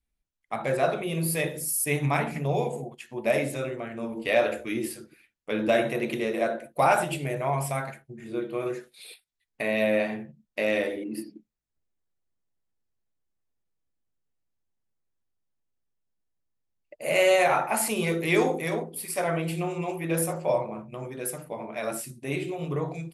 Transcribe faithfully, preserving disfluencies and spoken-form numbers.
Apesar do menino ser, ser mais novo, tipo, dez anos mais novo que ela, tipo isso, pra ele dar a entender que ele é quase de menor, saca? Tipo, dezoito anos. É, é isso. É, assim, eu, eu, eu, sinceramente não, não vi dessa forma. Não vi dessa forma. Ela se deslumbrou com